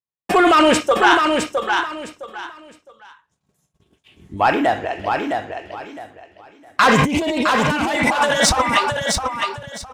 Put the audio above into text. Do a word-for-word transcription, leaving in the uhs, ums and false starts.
মানুষ তোমরা মানুষ তোমরা মানুষ তোমরা মানুষ তোমরা বাড়ি না বাড়ি না বাড়ি না আজ দিকে আজ ভাই ফাদারের সবাই